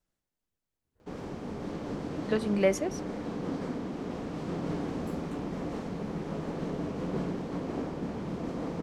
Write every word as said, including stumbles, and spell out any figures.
¿Los ingleses?